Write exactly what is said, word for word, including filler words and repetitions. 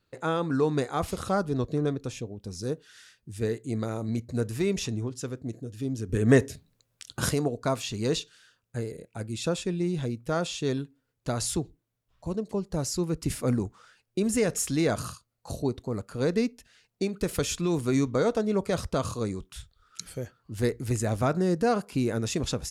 עם לא מאף אחד, ונותנים להם את השירות הזה, ועם המתנדבים, שניהול צוות מתנדבים זה באמת הכי מורכב שיש, הגישה שלי הייתה של תעשו, קודם כל תעשו ותפעלו, אם זה יצליח, קחו את כל הקרדיט, אם תפשלו ויהיו בעיות, אני לוקח את האחריות. יפה. ו- וזה עבד נהדר, כי אנשים עכשיו,